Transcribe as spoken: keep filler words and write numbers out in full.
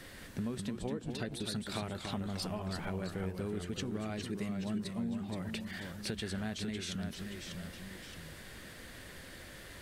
The most important types of Sankara Dhammas are, however, those which arise within one's own heart, such as imagination,